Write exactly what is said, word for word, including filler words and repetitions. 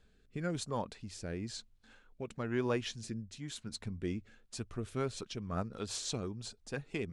He knows not, he says, what my relation's inducements can be to prefer such a man as Soames to him.